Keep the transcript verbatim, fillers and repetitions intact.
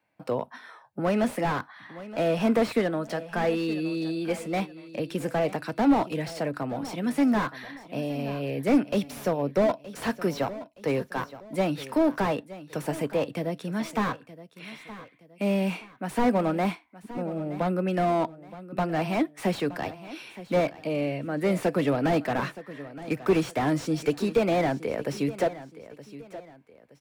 と思いますが、えー、変態少女のお茶会ですね、えー、気づかれた方もいらっしゃるかもしれませんが、えー、全エピソード削除というか全非公開とさせていただきました。えーまあ、最後のね、もう番組の番外編最終回で、えーまあ、全削除はないからゆっくりして安心して聞いてねなんて私言っちゃって